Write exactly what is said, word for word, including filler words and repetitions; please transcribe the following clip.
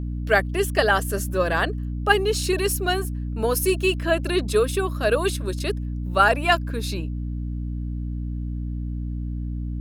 Practice classes دوران پننس شرس منٛز موسیقی خٲطرٕ جوش و خروش وٕچھتھ واریاہ خوشی۔